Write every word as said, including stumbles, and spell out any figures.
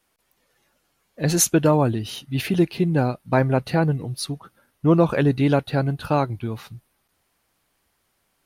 Es ist bedauerlich, wie viele Kinder beim Laternenumzug nur noch L E D-Laternen tragen dürfen.